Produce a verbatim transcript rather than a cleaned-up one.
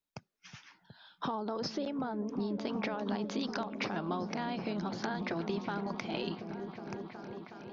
何老師問現正在荔枝角長茂街勸學生早啲返屋企